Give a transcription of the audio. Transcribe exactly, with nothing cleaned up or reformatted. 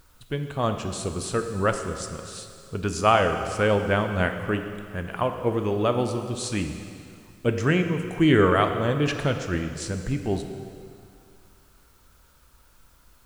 has been conscious of a certain restlessness, a desire to sail down that creek and out over the levels of the sea, a dream of queer, outlandish countries and peoples